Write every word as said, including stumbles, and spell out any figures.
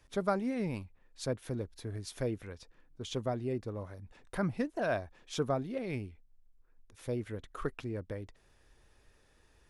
"Chevalier," said Philip to his favourite, the Chevalier de Lorraine, "come hither, Chevalier." The favourite quickly obeyed.